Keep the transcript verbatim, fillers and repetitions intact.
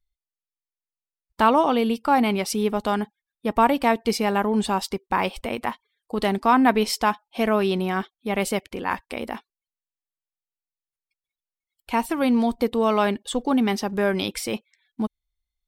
Talo oli likainen ja siivoton, ja pari käytti siellä runsaasti päihteitä, kuten kannabista, heroiinia ja reseptilääkkeitä. Catherine muutti tuolloin sukunimensä Burneyksi,